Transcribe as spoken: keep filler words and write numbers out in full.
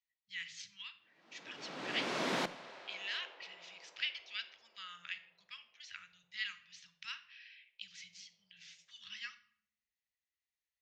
il y a six mois, je suis partie en Paris. Et là, j'avais fait exprès, tu vois, de prendre un, avec mon copain en plus un hôtel un peu sympa. Et on s'est dit, on ne fout rien